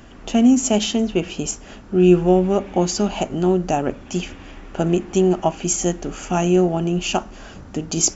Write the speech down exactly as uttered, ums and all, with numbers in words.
training sessions with his revolver also had no directive permitting officers to fire warning shots to disperse